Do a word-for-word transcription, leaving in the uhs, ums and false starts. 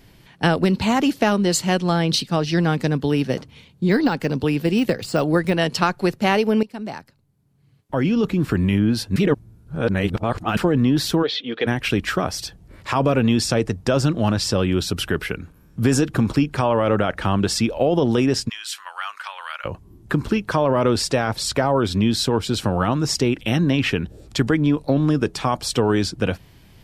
Uh, when Patty found this headline, she calls, "You're not going to believe it." You're not going to believe it either. So we're going to talk with Patty when we come back. Are you looking for news? Need a, for a news source you can actually trust? How about a news site that doesn't want to sell you a subscription? Visit complete colorado dot com to see all the latest news from around Colorado. Complete Colorado's staff scours news sources from around the state and nation to bring you only the top stories that affect